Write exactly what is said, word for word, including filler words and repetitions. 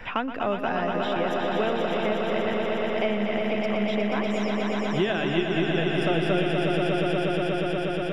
Punk of uh, she has will have an effect on share price? Yeah, you, you, so, so, so, so, so, so, so, so, so, so, so,